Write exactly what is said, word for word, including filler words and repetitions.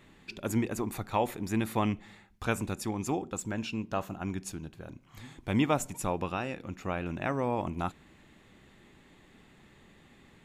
Also, also im Verkauf im Sinne von Präsentation so, dass Menschen davon angezündet werden. Bei mir war es die Zauberei und Trial and Error und nach